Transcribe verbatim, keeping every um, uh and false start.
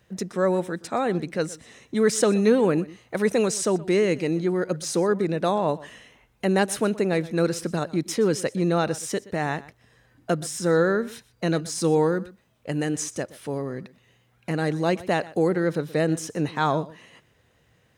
to grow over time because you were so new and everything was so big and you were absorbing it all. And that's one thing I've noticed about you too, is that you know how to sit back, observe and absorb, and then step forward. And I like that order of events and how